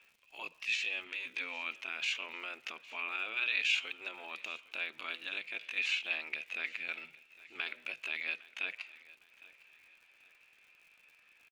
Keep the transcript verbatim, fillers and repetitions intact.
ott is ilyen védőoltáson ment a paláver, és hogy nem oltatták be a gyereket, és rengetegen megbetegedtek.